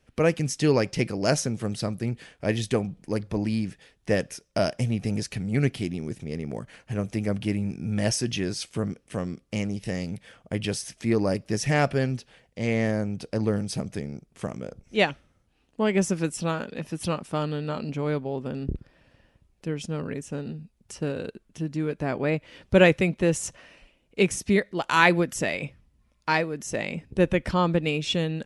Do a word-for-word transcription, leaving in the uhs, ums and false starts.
but I can still like take a lesson from something. I just don't like believe that uh, anything is communicating with me anymore. I don't think I'm getting messages from, from anything. I just feel like this happened and I learned something from it. Yeah. Well, I guess if it's not, if it's not fun and not enjoyable, then there's no reason to, to do it that way. But I think this experience, I would say, I would say that the combination